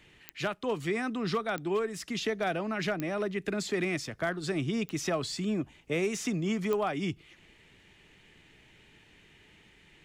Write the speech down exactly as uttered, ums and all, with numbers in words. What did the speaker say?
Já tô vendo os jogadores que chegarão na janela de transferência. Carlos Henrique, Celcinho, é esse nível aí.